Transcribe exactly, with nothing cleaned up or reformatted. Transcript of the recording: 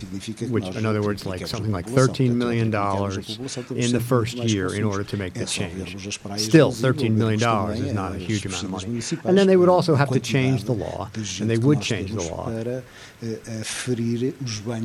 which in other words, like something like thirteen million dollars in the first year in order to make the change. Still, thirteen million dollars is not a huge amount of money. And then they would also have to change the law, and they would change the law.